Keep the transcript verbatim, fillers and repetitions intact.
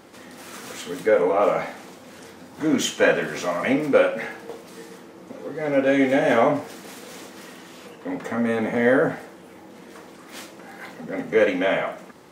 We've got a lot of goose feathers on him, but what we're going to do now, we're going to come in here, we're going to gut him out.